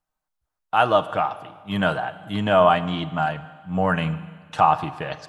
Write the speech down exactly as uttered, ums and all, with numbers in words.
I love coffee. You know that. You know I need my morning coffee fix.